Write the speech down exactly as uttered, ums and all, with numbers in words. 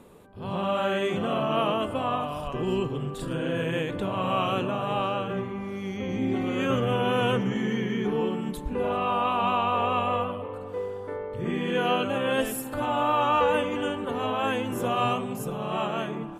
Einer wacht und trägt allein ihre Mühe und Plag. Der lässt keinen einsam sein,